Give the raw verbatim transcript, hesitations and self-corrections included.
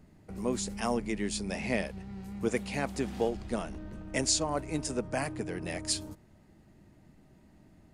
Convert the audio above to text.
most alligators in the head with a captive bolt gun and sawed into the back of their necks